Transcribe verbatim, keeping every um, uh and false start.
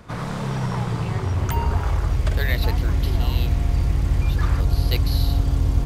thirty-nine said thirteen. Six.